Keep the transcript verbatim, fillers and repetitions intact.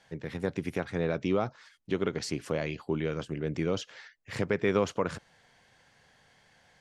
inteligencia artificial generativa, yo creo que sí, fue ahí, julio de dos mil veintidós. G P T dos, por ejemplo,